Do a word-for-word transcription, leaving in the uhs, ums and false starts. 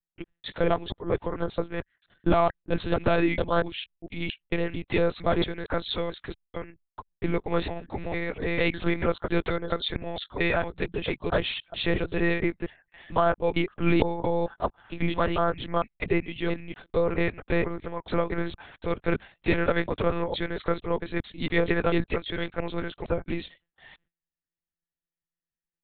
la músculo de coronasas de la enseñanza de Digamash y tienen nítidas variaciones canciones que son y lo como son como eh los cardiotones canciones de de Shake Share de my body o English management de New York de programa que es torter tiene también otras opciones que es y tiene también canciones como son como please